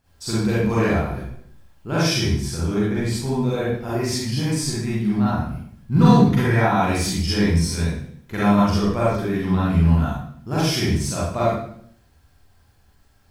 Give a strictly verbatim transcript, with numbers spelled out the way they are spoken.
Se in tempo reale la scienza dovrebbe rispondere alle esigenze degli umani, non creare esigenze che la maggior parte degli umani non ha. La scienza par-